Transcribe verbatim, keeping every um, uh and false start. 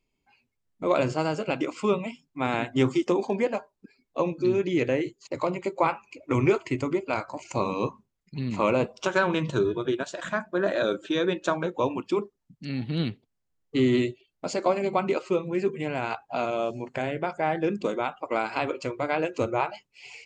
Nó, gọi là, sao ta, rất là địa phương ấy, mà nhiều khi tôi cũng không biết đâu. Ông Ừm. cứ đi ở đấy sẽ có những cái quán, kiểu, đồ nước thì tôi biết là có phở, Ừm. phở là chắc chắn ông nên thử bởi vì nó sẽ khác với lại ở phía bên trong đấy của ông một chút. Ừm hưm. Thì nó sẽ có những cái quán địa phương, ví dụ như là, ờ, một cái bác gái lớn tuổi bán hoặc là hai vợ chồng bác gái lớn tuổi bán ấy.